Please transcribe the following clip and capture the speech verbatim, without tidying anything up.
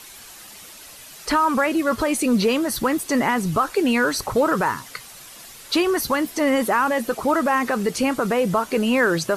Tom Brady replacing Jameis Winston as Buccaneers quarterback. Jameis Winston is out as the quarterback of the Tampa Bay Buccaneers. The